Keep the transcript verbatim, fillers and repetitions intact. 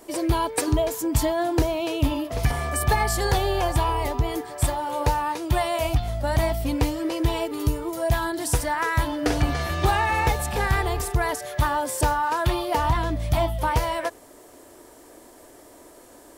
Reason not to listen to me, especially as I have been so angry. But if you knew me, maybe you would understand me. Words can't express how sorry I am if I ever